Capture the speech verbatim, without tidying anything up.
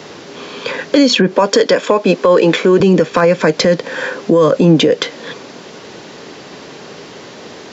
It is reported that four people, including the firefighter, were injured.